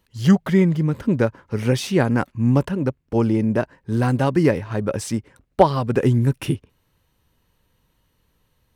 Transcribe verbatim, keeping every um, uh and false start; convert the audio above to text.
ꯌꯨꯀ꯭ꯔꯦꯟꯒꯤ ꯃꯊꯪꯗ ꯔꯁꯤꯌꯥꯅ ꯃꯊꯪꯗ ꯄꯣꯂꯦꯟꯗ ꯂꯥꯟꯗꯥꯕ ꯌꯥꯏ ꯍꯥꯏꯕ ꯑꯁꯤ ꯄꯥꯕꯗ ꯑꯩ ꯉꯛꯈꯤ꯫